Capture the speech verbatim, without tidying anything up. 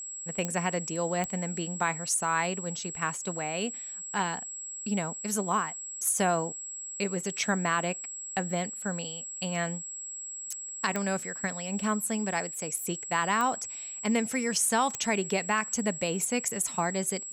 the things I had to deal with, and then being by her side when she passed away, uh, you know, it was a lot. So it was a traumatic event for me. And I don't know if you're currently in counseling, but I would say seek that out. And then for yourself, try to get back to the basics as hard as it